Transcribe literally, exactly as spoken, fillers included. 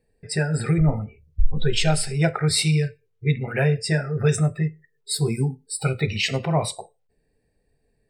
зруйновані, у той час як Росія відмовляється визнати свою стратегічну поразку.